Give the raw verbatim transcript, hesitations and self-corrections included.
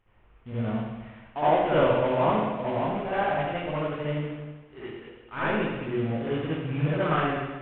You know. Also, along along with that, I think one of the things I need to do is to minimize